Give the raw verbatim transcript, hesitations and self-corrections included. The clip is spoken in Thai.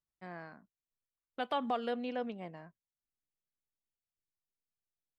อ่าแล้วตอนบอลเริ่มนี่เริ่มยังไงนะ